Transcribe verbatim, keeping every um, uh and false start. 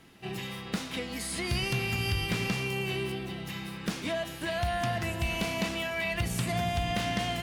Can you see you're floating in your innocence?